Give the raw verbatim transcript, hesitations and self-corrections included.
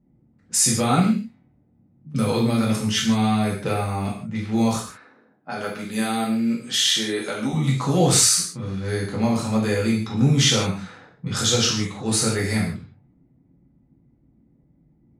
סיוון, ועוד מעט אנחנו נשמע את הדיווח על הבניין שעלול לקרוס, וכמה וכמה דיירים פונו משם מחשש שהוא יקרוס עליהם.